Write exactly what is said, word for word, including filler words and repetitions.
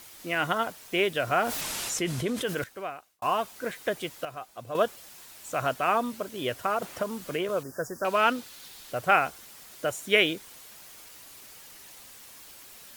राज्ञः तेजः सिद्धिं च दृष्ट्वा आकृष्टचित्तः अभवत्। सः तां प्रति यथार्थं प्रेम विकसितवान् तथा तस्यै